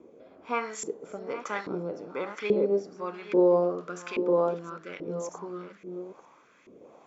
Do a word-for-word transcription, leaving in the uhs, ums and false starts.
Hence, from the time we was when playing volleyball, basketball, and all that in school,